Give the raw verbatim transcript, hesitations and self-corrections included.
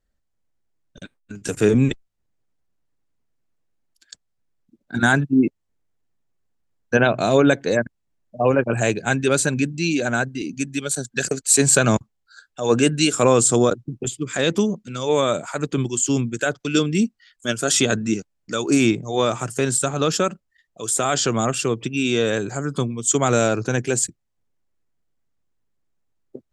انت فاهمني. انا عندي، ده انا اقول لك يعني، اقول لك على حاجه. عندي مثلا جدي، انا عندي جدي مثلا داخل في تسعين سنه اهو. هو جدي خلاص، هو اسلوب حياته ان هو حفله ام كلثوم بتاعت كل يوم دي ما ينفعش يعديها. لو ايه، هو حرفيا الساعه حداشر او الساعه عشرة ما اعرفش، هو بتيجي آه، حفله ام كلثوم على روتانا كلاسيك.